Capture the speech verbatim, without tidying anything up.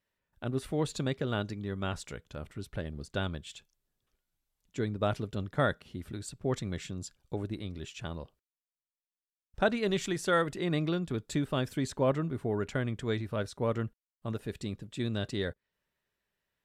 and was forced to make a landing near Maastricht after his plane was damaged. During the Battle of Dunkirk, he flew supporting missions over the English Channel. Paddy initially served in England with two fifty-three Squadron before returning to eighty-five Squadron on the fifteenth of June that year.